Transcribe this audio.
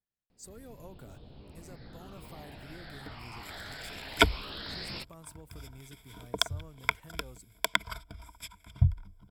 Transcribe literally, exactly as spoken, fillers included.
Soyo Oka is a bona fide video game music expert. She's responsible for the music behind some of Nintendo's